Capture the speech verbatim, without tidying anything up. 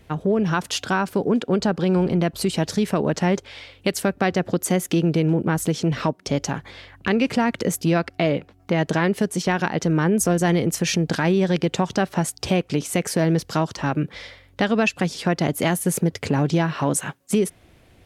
einer hohen Haftstrafe und Unterbringung in der Psychiatrie verurteilt. Jetzt folgt bald der Prozess gegen den mutmaßlichen Haupttäter. Angeklagt ist Jörg L. Der dreiundvierzig Jahre alte Mann soll seine inzwischen dreijährige Tochter fast täglich sexuell missbraucht haben. Darüber spreche ich heute als erstes mit Claudia Hauser. Sie ist